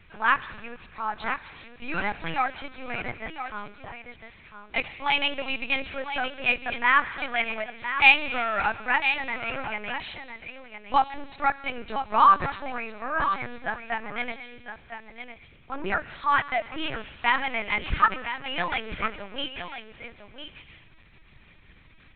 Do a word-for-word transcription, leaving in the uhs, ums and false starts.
Black Youth Project beautifully articulated this concept, explaining that we begin to associate the masculine with anger, aggression, and alienation, while constructing derogatory versions of femininity. When we are taught that we are feminine and having feelings is a weak,